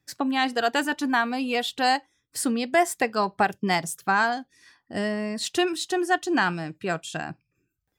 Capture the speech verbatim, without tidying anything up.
wspomniałaś, Dorota, zaczynamy jeszcze w sumie bez tego partnerstwa. Z czym, z czym zaczynamy, Piotrze?